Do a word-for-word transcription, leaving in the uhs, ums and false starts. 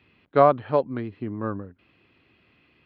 "God help me," he murmured.